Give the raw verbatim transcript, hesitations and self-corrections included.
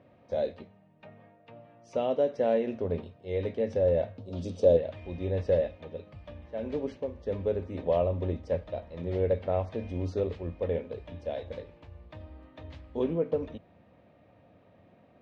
ചായയ്ക്ക്. സാദാ ചായയിൽ തുടങ്ങി ഏലക്ക ചായ, ഇഞ്ചിച്ചായ, പുതിന ചായ മുതൽ ശംഖുപുഷ്പം, ചെമ്പരത്തി, വാളംപുളി, ചക്ക എന്നിവയുടെ ക്രാഫ്റ്റ് ജ്യൂസുകൾ ഉൾപ്പെടെയുണ്ട് ഈ ചായക്കടയിൽ. ഒരു വട്ടം